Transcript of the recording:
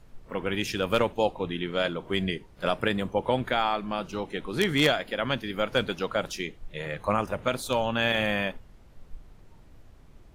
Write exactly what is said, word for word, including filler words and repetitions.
progredisci davvero poco di livello, quindi te la prendi un po' con calma, giochi e così via. È chiaramente divertente giocarci eh, con altre persone,